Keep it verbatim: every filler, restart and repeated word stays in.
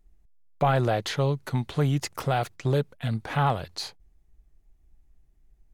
Bilateral complete cleft lip and palate.